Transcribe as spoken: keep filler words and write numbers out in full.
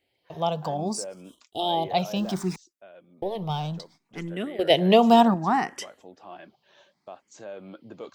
A lot of And goals, um, I and I I think if we have left um, a goal in my mind job just and over a know year that ago no to matter to what, write full time, but um, the book